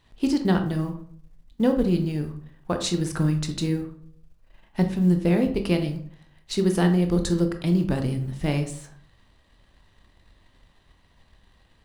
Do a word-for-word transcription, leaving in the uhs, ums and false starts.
He did not know. Nobody knew what she was going to do. And from the very beginning, she was unable to look anybody in the face.